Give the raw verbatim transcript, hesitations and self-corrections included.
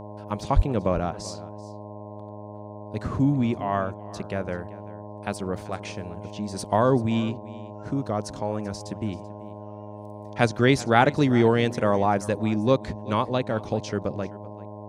I'm talking about us. Like who we are together as a reflection of Jesus. Are we who God's calling us to be? Has grace radically reoriented our lives that we look not like our culture, but like